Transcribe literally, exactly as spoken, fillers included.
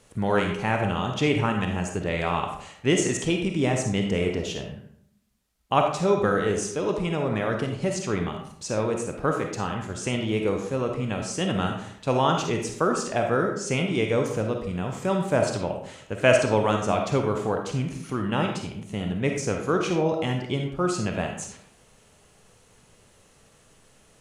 Maureen Kavanagh, Jade Hindman has the day off. This is K P B S Midday Edition. October is Filipino-American History Month, so it's the perfect time for San Diego Filipino Cinema to launch its first ever San Diego Filipino Film Festival. The festival runs October fourteenth through nineteenth in a mix of virtual and in-person events.